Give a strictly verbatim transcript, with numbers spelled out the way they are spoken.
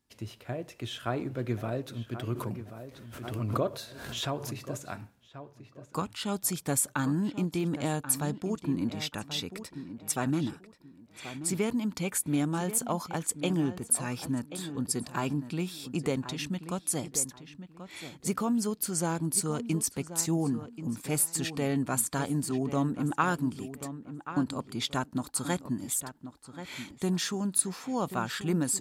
Geschrei über Gewalt und Bedrückung. Und Gott schaut sich das an. Gott schaut sich das an, indem er zwei Boten in die Stadt schickt, zwei Männer. Sie werden im Text mehrmals auch als Engel bezeichnet und sind eigentlich identisch mit Gott selbst. Sie kommen sozusagen zur Inspektion, um festzustellen, was da in Sodom im Argen liegt und ob die Stadt noch zu retten ist. Denn schon zuvor war Schlimmes